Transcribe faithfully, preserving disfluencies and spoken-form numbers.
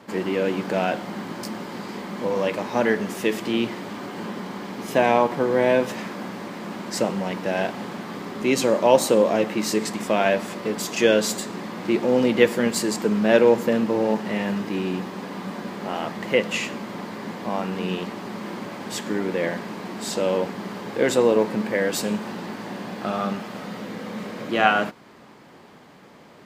video, you got well, like one hundred fifty thou per rev, something like that. These are also I P sixty-five. It's just the only difference is the metal thimble and the uh, pitch on the screw there. So there's a little comparison. Um, yeah.